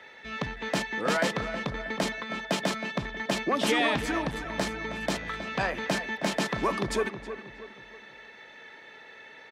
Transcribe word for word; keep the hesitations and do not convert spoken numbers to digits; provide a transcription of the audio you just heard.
Right. One, two, yeah. one, two. Hey, welcome to the...